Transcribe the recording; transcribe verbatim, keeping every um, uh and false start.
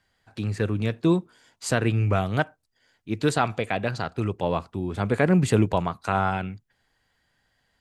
saking serunya tuh sering banget itu sampai kadang satu lupa waktu, sampai kadang bisa lupa makan.